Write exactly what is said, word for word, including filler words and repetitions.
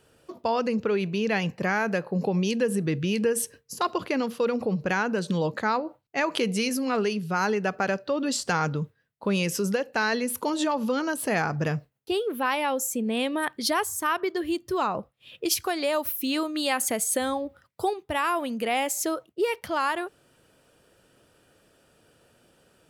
Podem proibir a entrada com comidas e bebidas só porque não foram compradas no local? É o que diz uma lei válida para todo o estado. Conheça os detalhes com Giovana Seabra. Quem vai ao cinema já sabe do ritual. Escolher o filme e a sessão, comprar o ingresso e, é claro,